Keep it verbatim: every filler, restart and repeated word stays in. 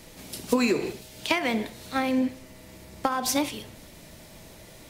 Who are you? Kevin. I'm Bob's nephew.